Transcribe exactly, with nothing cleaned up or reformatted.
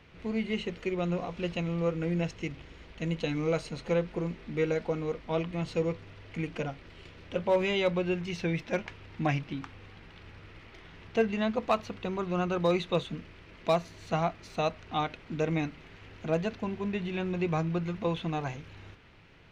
पूर्वी जे शेतकरी बांधव आपल्या चॅनलवर नवीन असतील त्यांनी चॅनलला सबस्क्राईब करून बेल आयकॉनवर ऑल किंवा सर्व क्लिक करा। तर पाहूया याबद्दलची सविस्तर माहिती। तर दिनांक पाच सप्टेंबर दोन हजार बावीस पासून पाच सहा सात आठ दरम्यान राज्यात कोणकोणत्या जिल्ह्यांमध्ये भागबद्दल पाऊस होणार आहे